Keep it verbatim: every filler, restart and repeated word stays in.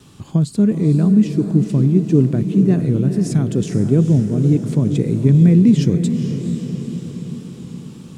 خواستار اعلام شکوفایی جلبکی در ایالت ساوت استرالیا به عنوان یک فاجعه ملی شد.